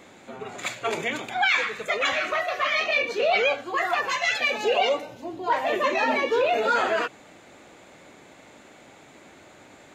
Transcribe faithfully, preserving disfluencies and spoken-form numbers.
Tá morrendo? Ué, você, você vai me agredir? Você vai me agredir? Você vai me agredir?